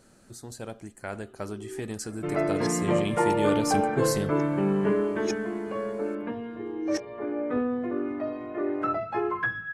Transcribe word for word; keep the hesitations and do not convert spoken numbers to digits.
A redução será aplicada caso a diferença detectada seja inferior a cinco por cento.